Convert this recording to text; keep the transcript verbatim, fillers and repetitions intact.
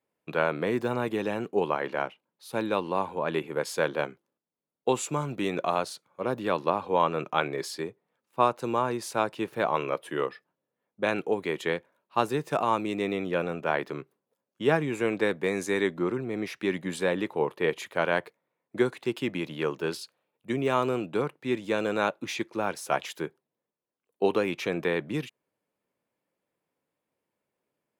da meydana gelen olaylar sallallahu aleyhi ve sellem. Osman bin As radıyallahu anh'ın annesi Fatıma-i Sakife anlatıyor. Ben o gece Hazreti Amine'nin yanındaydım. Yeryüzünde benzeri görülmemiş bir güzellik ortaya çıkarak, gökteki bir yıldız, dünyanın dört bir yanına ışıklar saçtı. Oda içinde bir